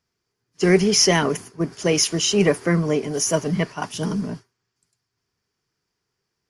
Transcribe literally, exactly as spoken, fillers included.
"Dirty South" would place Rasheeda firmly in the Southern hip hop genre.